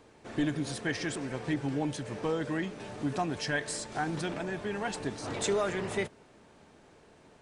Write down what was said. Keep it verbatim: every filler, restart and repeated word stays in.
Been looking suspicious. We've had people wanted for burglary. We've done the checks, and um, and they've been arrested. two hundred and fifty